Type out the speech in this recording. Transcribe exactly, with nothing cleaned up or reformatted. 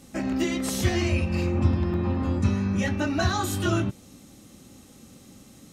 Did shake, yet the mouse stood